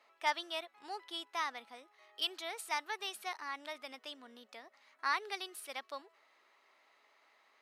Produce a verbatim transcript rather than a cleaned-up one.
கவிஞர் மு கீதா அவர்கள் இன்று சர்வதேச ஆண்கள் தினத்தை முன்னிட்டு ஆண்களின் சிறப்பும்